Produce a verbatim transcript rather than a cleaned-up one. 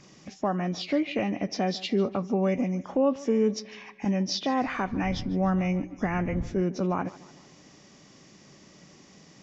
For menstruation, it says to avoid any cold foods and instead have nice warming, grounding foods, a lot of